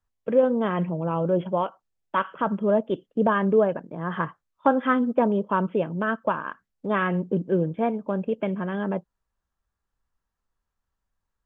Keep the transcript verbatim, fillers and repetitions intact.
เรื่องงานของเราโดยเฉพาะตักทำธุรกิจที่บ้านด้วยแบบเนี้ยค่ะค่อนข้างที่จะมีความเสี่ยงมากกว่างานอื่นๆเช่นคนที่เป็นพนักงานประ